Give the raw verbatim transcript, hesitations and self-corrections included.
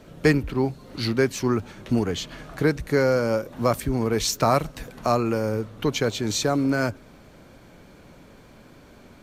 pentru județul Mureș. Cred că va fi un restart al tot ceea ce înseamnă